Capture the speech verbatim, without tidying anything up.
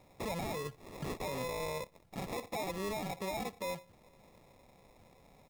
Bien, ahí. Eh, afecta la vida a tu arte.